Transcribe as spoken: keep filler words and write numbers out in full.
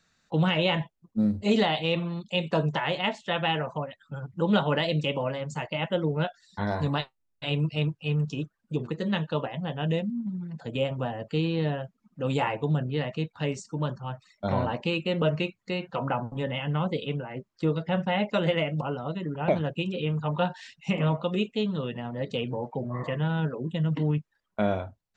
cũng hay á anh. Ừ. Ý là em em từng tải app Strava rồi, hồi đúng là hồi đó em chạy bộ là em xài cái app đó luôn á. Nhưng À. mà em em em chỉ dùng cái tính năng cơ bản là nó đếm thời gian và cái ờ, độ dài của mình với lại cái pace của mình thôi. Còn À. lại cái cái bên cái cái cộng đồng như này anh nói thì em lại chưa có khám phá, có lẽ là em bỏ lỡ cái điều đó nên là khiến cho em không có em không có biết cái người nào để chạy bộ cùng cho nó rủ cho nó vui. À.